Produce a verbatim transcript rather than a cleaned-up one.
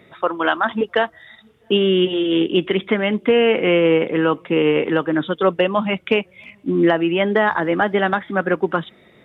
fórmula mágica y, y tristemente eh, lo que lo que nosotros vemos es que la vivienda, además de la máxima preocupación